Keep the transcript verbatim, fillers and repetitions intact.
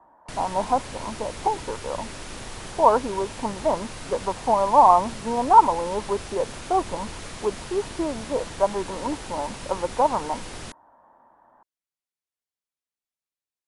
on the hustings at Tinkerville, for he was convinced that before long the anomaly of which he had spoken would cease to exist under the influence of the government